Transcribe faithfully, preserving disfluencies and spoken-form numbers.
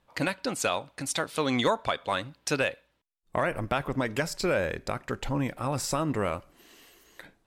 Connect and Sell can start filling your pipeline today. All right, I'm back with my guest today, Doctor Tony Alessandra.